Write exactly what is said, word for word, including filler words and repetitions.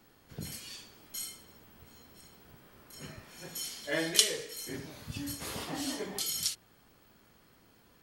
And this.